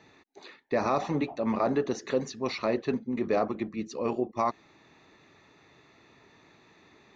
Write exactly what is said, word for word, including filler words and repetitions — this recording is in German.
Der Hafen liegt am Rande des grenzüberschreitenden Gewerbegebiets Europark.